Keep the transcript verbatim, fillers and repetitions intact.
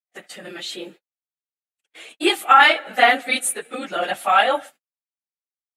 the, to the machine. If I then read the bootloader file,